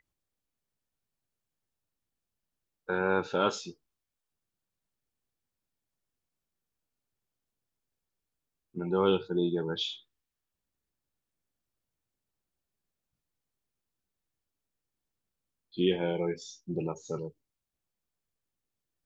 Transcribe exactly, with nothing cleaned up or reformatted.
آه في آسيا. من دول الخليج يا باشا. فيها يا ريس، الحمد لله على السلامة.